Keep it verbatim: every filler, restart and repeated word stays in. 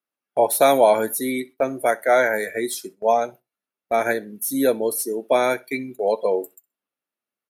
學生話佢知登發街係喺荃灣，但係唔知有冇小巴經嗰度